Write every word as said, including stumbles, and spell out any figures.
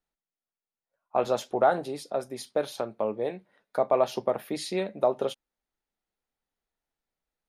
Els esporangis es dispersen pel vent cap a la superfície d'altres.